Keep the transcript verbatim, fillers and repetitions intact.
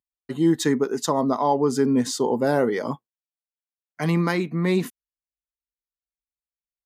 YouTube at the time that I was in this sort of area, and he made me